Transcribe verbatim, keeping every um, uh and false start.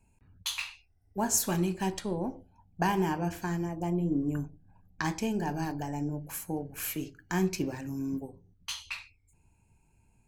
Wasswa ne Kato baana abafaanagana ennyo ate nga baagalana okufa obufi anti balongo.